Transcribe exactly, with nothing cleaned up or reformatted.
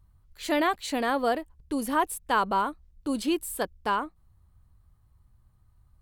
क्षणाक्षणावर तुझाच ताबा, तुझीच सत्ता.